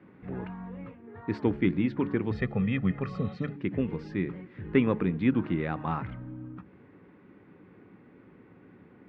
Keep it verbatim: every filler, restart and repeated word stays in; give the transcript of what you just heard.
Estou feliz por ter você comigo e por sentir que com você tenho aprendido o que é amar.